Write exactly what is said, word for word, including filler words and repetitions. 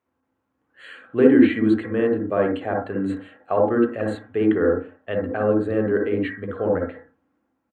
Later she was commanded by Captains Albert S. Baker and Alexander H. McCormick.